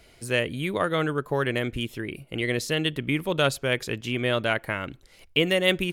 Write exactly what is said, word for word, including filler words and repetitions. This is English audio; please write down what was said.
is that you are going to record an M P three, and you're going to send it to beautiful dust specks at gmail dot com. In that M P